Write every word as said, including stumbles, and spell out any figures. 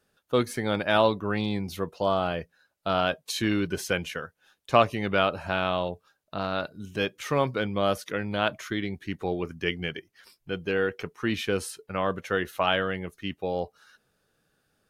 focusing on Al Green's reply uh, to the censure, talking about how uh, that Trump and Musk are not treating people with dignity, that they're capricious and arbitrary firing of people.